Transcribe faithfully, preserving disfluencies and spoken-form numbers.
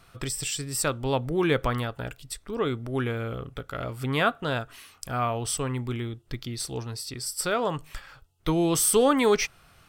триста шестьдесят была более понятная архитектура и более такая внятная, а у Sony были такие сложности с целым, то Sony очень